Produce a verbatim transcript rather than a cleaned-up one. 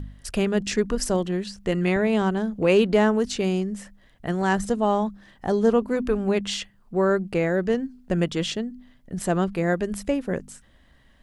came a troop of soldiers, then Mariana, weighed down with chains, and last of all, a little group in which were Garabin, the magician, and some of Garabin's favorites.